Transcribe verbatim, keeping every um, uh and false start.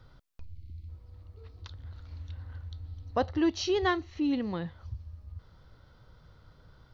подключи нам фильмы